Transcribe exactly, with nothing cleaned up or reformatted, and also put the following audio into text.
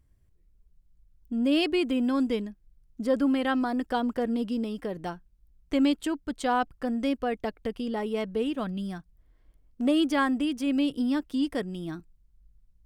नेहे बी दिन होंदे न जदूं मेरा मन कम्म करने गी नेईं करदा ते में चुप्प चाप कंधें पर टकटकी लाइयै बेही रौह्न्नी आं, नेईं जानदी जे में इ'यां की करनी आं।